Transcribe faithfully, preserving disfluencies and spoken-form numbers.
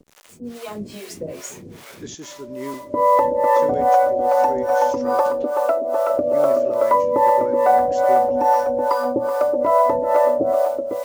And Tuesdays. This is the new two inch or three inch stroke uniflow engine for going on extreme launch.